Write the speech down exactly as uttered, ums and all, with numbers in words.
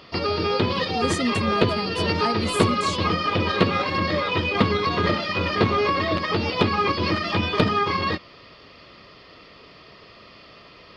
Listen to my counsel, I beseech you.